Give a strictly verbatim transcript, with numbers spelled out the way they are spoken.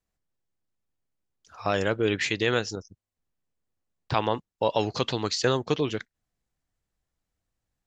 Hayır abi, böyle bir şey diyemezsin zaten. Tamam, o avukat olmak isteyen avukat olacak.